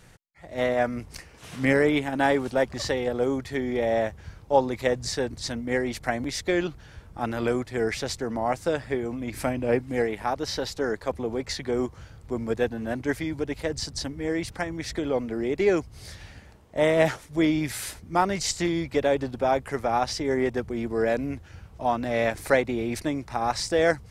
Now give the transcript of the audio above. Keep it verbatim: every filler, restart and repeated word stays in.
Um, Mary and I would like to say hello to uh, all the kids at St Mary's Primary School, and hello to her sister Martha, who only found out Mary had a sister a couple of weeks ago when we did an interview with the kids at St Mary's Primary School on the radio. Uh, we've managed to get out of the bad crevasse area that we were in on uh, Friday evening past there.